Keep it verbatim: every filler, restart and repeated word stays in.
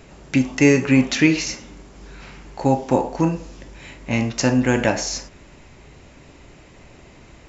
Peter Gilchrist, Koh Poh Koon and Chandra Das.